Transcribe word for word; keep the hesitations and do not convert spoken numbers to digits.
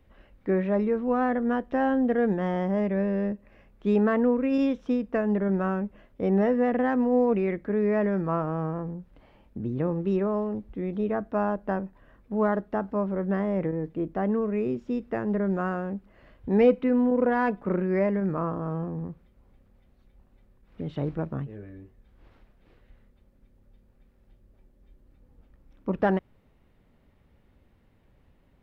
que j'aille voir ma tendre mère, qui m'a nourri si tendrement et me verra mourir cruellement. Biron, biron, tu n'iras pas ta, voir ta pauvre mère qui t'a nourri si tendrement, mais tu mourras cruellement. Ça y pas mal. Oui, oui. Pourtant,